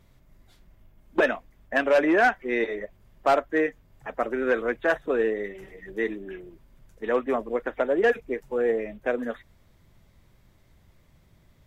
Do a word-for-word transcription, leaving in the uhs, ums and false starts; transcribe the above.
Bueno, en realidad eh, parte a partir del rechazo de, del, de la última propuesta salarial, que fue en términos